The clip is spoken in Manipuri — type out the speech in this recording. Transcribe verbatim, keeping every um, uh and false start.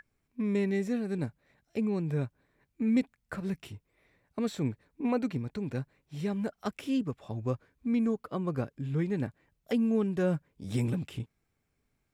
ꯃꯦꯅꯦꯖꯔ ꯑꯗꯨꯅ ꯑꯩꯉꯣꯟꯗ ꯃꯤꯠ ꯈꯞꯂꯛꯈꯤ ꯑꯃꯁꯨꯡ ꯃꯗꯨꯒꯤ ꯃꯇꯨꯡꯗ ꯌꯥꯝꯅ ꯑꯀꯤꯕ ꯐꯥꯎꯕ ꯃꯤꯅꯣꯛ ꯑꯃꯒ ꯂꯣꯏꯅꯅ ꯑꯩꯉꯣꯟꯗ ꯌꯦꯡꯂꯝꯈꯤ꯫